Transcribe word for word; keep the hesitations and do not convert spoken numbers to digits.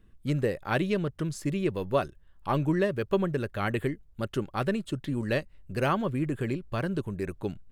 இந்த அரிய மற்றும் சிறிய வௌவால் அங்குள்ள வெப்பமண்டல காடுகள் மற்றும் அதனைச் சுற்றியுள்ள கிராம வீடுகளில் பறந்து கொண்டிருக்கும்.